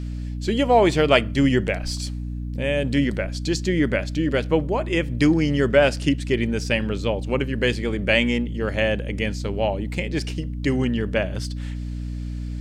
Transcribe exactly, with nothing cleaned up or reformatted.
So you've always heard, like, do your best. And do your best. Just do your best. Do your best. But what if doing your best keeps getting the same results? What if you're basically banging your head against a wall? You can't just keep doing your best.